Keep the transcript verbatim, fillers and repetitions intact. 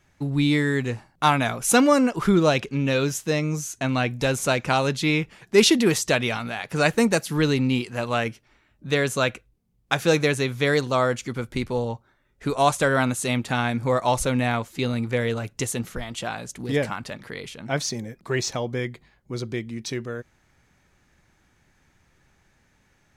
weird, I don't know, someone who like knows things and like does psychology, they should do a study on that, because I think that's really neat that like there's like, I feel like there's a very large group of people who all start around the same time who are also now feeling very like disenfranchised with yeah. content creation. I've seen it. Grace Helbig was a big YouTuber.